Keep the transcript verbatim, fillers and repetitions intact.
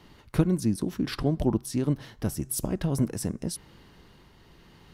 können Sie so viel Strom produzieren, dass Sie zweitausend S M S